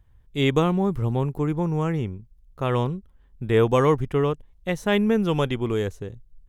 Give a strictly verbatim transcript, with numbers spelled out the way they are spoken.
এইবাৰ মই ভ্ৰমণ কৰিব নোৱাৰিম কাৰণ দেওবাৰৰ ভিতৰত এছাইনমেণ্ট জমা দিবলৈ আছে।